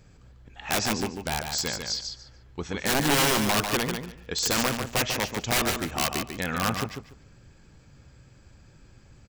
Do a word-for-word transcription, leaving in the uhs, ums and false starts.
and hasn't looked back since. With an M B A in marketing, a semi-professional photography hobby, and an entrepreneur.